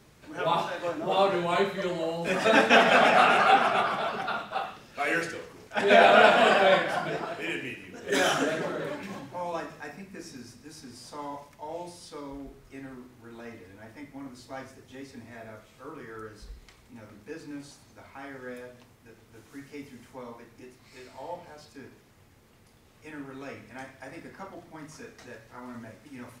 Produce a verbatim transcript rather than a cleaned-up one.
Wow, wow, do I feel old? Oh, you're still cool. Yeah, thanks. They didn't meet you. Yeah, that's right. Paul, I, I think this is this is so, also interrelated, and I think one of the slides that Jason had up earlier is, you know, the business, the higher ed, the, the pre-K through twelve. It, it it all has to interrelate, and I, I think a couple points that that I want to make. You know.